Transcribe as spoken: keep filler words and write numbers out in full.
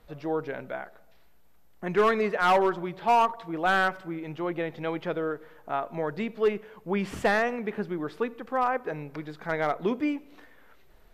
to Georgia and back. And during these hours, we talked, we laughed, we enjoyed getting to know each other uh, more deeply. We sang because we were sleep deprived, and we just kind of got loopy.